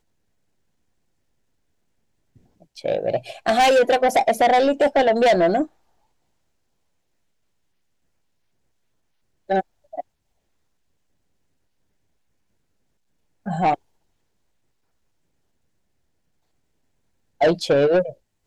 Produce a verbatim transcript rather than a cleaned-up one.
Chévere. Ajá, y otra cosa, ese reality es colombiano, ¿no? Ah, ajá. Ay, chévere.